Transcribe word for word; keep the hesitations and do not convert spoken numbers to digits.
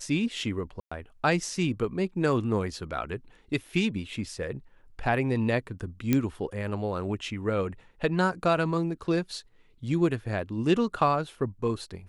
"See," she replied, "I see, but make no noise about it. If Phoebe," she said, patting the neck of the beautiful animal on which she rode, "had not got among the cliffs, you would have had little cause for boasting."